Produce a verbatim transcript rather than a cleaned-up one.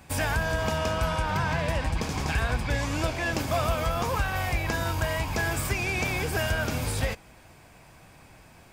I've been looking for a way to make the seasons change.